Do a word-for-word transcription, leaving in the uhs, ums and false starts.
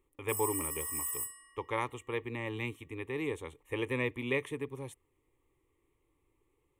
Δεν μπορούμε να το έχουμε αυτό. Το κράτος πρέπει να ελέγχει την εταιρεία σας. Θέλετε να επιλέξετε που θα...